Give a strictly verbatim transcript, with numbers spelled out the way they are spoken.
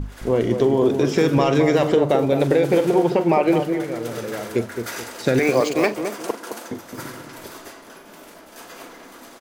वही तो वो इससे मार्जिन के हिसाब से वो काम करना पड़ेगा, फिर अपने को सब मार्जिन उसमें निकालना पड़ेगा सेलिंग कॉस्ट में।